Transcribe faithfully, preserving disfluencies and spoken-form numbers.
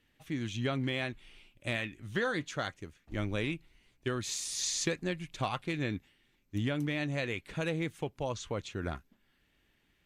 There's a young man and very attractive young lady. They were sitting there talking, and the young man had a Cudahy football sweatshirt on.